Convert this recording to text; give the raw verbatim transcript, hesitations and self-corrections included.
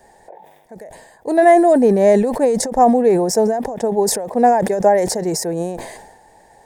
ဟုတ်ကဲ့ဦးနနိုင်တို့အနေနဲ့လူခွေချိုးဖောက်မှုတွေကိုစုံစမ်းဖော်ထုတ်ဖို့ဆိုတော့ခုနကပြောသွားတဲ့အချက်တွေဆိုရင်